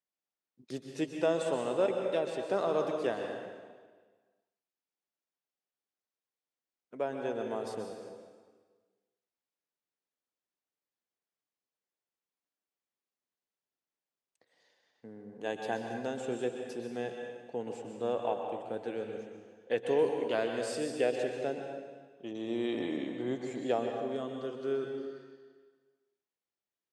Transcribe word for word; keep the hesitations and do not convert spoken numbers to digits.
Gittikten sonra da gerçekten aradık yani. Bence de maalesef. Hımm. Yani kendinden söz ettirme konusunda Abdülkadir Ömür. Eto gelmesi gerçekten, eee, büyük yankı uyandırdı.